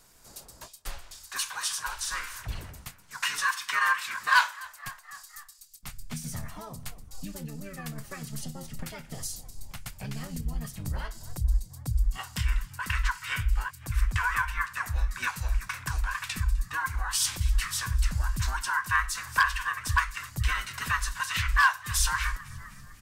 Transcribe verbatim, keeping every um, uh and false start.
This place is not safe. You kids have to get out of here now. This is our home. You and your weird armor friends were supposed to protect us. And now you want us to run? Look, kid, I get your pain, but if you die out here, there won't be a home you can go back to. There you are, C D two seven two one. Droids are advancing faster than expected. Get into defensive position now, yes, Sergeant.